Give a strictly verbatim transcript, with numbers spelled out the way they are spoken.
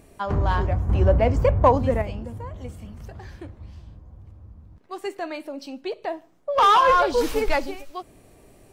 A larga fila deve ser poser ainda. Licença. Vocês também são Team Pita? Lógico, porque a gente...